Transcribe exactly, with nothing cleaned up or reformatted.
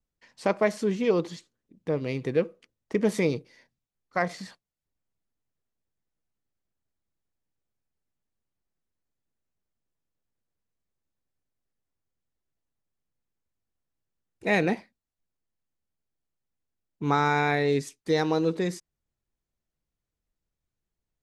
Só que vai surgir outros também, entendeu? Tipo assim, caixa. É, né? Mas tem a manutenção.